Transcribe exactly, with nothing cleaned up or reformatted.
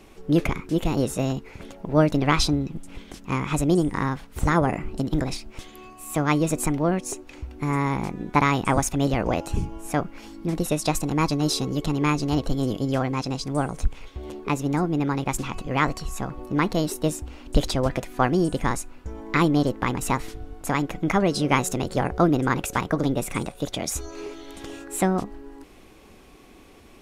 Muka. Muka is a word in Russian, uh, has a meaning of flower in English. So I used some words uh, that I, I was familiar with. So, you know, this is just an imagination. You can imagine anything in, in your imagination world. As we know, mnemonic doesn't have to be reality. So in my case, this picture worked for me because I made it by myself. So I encourage you guys to make your own mnemonics by googling this kind of pictures. So